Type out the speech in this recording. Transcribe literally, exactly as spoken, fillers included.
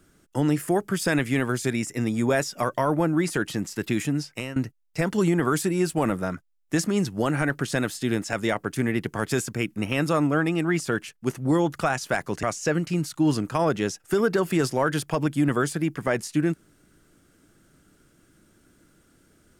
Only four percent of universities in the U S are R one research institutions, and Temple University is one of them. This means one hundred percent of students have the opportunity to participate in hands-on learning and research with world-class faculty across seventeen schools and colleges. Philadelphia's largest public university provides students